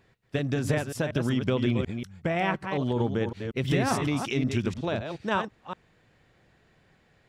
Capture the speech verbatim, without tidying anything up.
then does that set the rebuilding back a little bit if they yeah. sneak into the play? Now,